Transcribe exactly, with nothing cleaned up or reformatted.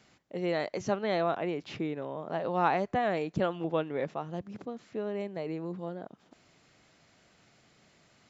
as in like it's something I want I need to train lor like !wah! every time I cannot move on very fast like people fail then like they move on lah